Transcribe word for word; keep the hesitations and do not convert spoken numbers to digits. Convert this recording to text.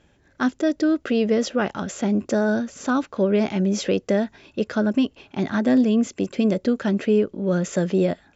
after two previous right of centre south Korean administrators economic and other links between the two countries were severed